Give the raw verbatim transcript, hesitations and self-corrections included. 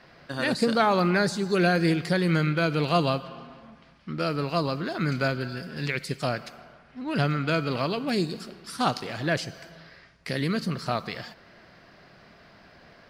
لكن بعض الناس يقول هذه الكلمة من باب الغضب، من باب الغضب لا من باب الاعتقاد، يقولها من باب الغضب وهي خاطئة لا شك، كلمة خاطئة.